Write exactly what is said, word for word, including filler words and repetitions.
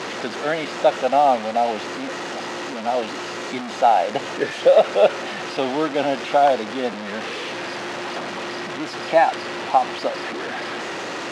because Ernie stuck it on when I was in, when I was inside. So we're gonna try it again here. This cap pops up here.